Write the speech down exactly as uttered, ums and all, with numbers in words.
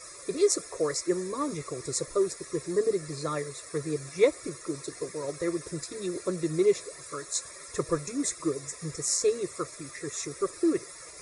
It is, of course, illogical to suppose that with limited desires for the objective goods of the world, there would continue undiminished efforts to produce goods and to save for future superfluity.